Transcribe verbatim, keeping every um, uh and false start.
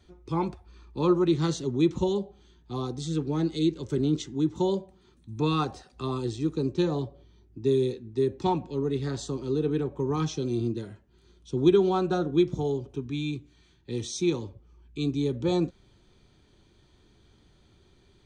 Pump already has a whip hole. Uh, this is a one eighth of an inch whip hole, but uh, as you can tell, the the pump already has some a little bit of corrosion in there. So we don't want that whip hole to be uh, sealed. In the event